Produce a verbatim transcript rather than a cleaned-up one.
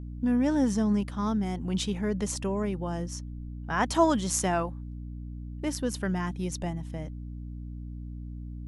Marilla's only comment when she heard the story was, "I told you so." This was for Matthew's benefit.